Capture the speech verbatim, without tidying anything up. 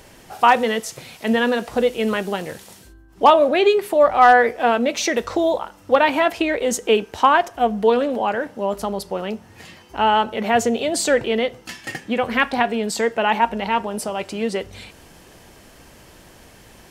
five minutes, and then I'm going to put it in my blender. While we're waiting for our uh, mixture to cool, what I have here is a pot of boiling water. Well, it's almost boiling. Um, it has an insert in it. You don't have to have the insert, but I happen to have one, so I like to use it.